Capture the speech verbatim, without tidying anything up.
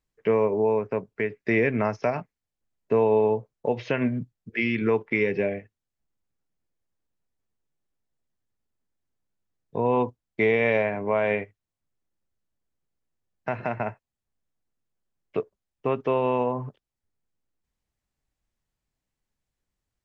तो वो सब भेजती है नासा। तो ऑप्शन डी लॉक किया जाए। Okay bye. तो तो तो